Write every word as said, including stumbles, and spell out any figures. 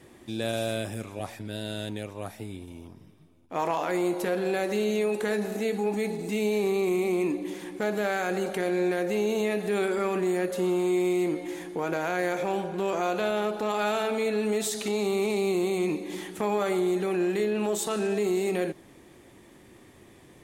الله الرحمن الرحيم أرأيت الذي يكذب بالدين فذلك الذي يدعو اليتيم ولا يحض على طعام المسكين فويل للمصلين.